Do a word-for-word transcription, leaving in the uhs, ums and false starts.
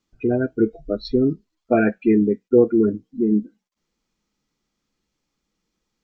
clara preocupación para que el lector lo entienda.